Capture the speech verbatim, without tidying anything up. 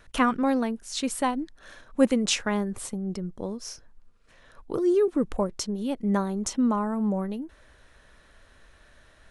"Count more lengths," she said, with entrancing dimples. "Will you report to me at nine tomorrow morning?"